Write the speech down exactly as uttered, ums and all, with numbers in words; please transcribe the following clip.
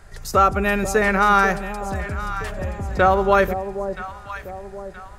Stopping in and saying hi. Tell the wife.